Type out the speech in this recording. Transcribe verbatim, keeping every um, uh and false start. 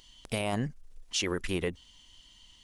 "Anne?" she repeated.